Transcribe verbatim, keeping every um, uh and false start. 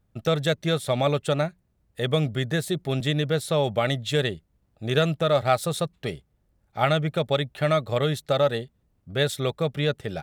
ଅନ୍ତର୍ଜାତୀୟ ସମାଲୋଚନା ଏବଂ ବିଦେଶୀ ପୁଞ୍ଜିନିବେଶ ଓ ବାଣିଜ୍ୟରେ ନିରନ୍ତର ହ୍ରାସ ସତ୍ତ୍ୱେ ଆଣବିକ ପରୀକ୍ଷଣ ଘରୋଇ ସ୍ତରରେ ବେଶ୍ ଲୋକପ୍ରିୟ ଥିଲା ।